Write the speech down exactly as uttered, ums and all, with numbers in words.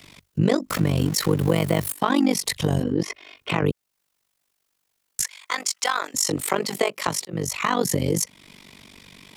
Milkmaids would wear their finest clothes, carry and dance in front of their customers' houses